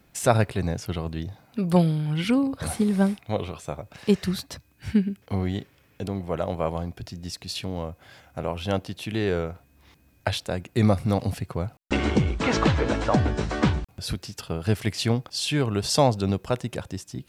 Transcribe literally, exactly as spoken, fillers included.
Sarah Clénès aujourd'hui. Bonjour Sylvain. Bonjour Sarah. Et tous. Oui, et donc voilà, on va avoir une petite discussion. Euh, alors j'ai intitulé euh, hashtag et maintenant on fait quoi ? Et qu'est-ce qu'on fait maintenant ? Sous-titre réflexion sur le sens de nos pratiques artistiques